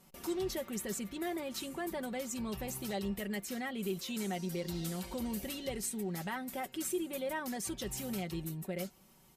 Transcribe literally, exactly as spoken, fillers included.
Comincia questa settimana il cinquantanovesimo Festival Internazionale del Cinema di Berlino, con un thriller su una banca che si rivelerà un'associazione a delinquere.